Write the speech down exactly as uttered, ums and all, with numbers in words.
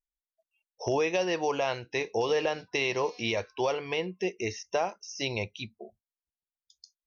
Juega de volante o delantero y actualmente está sin equipo.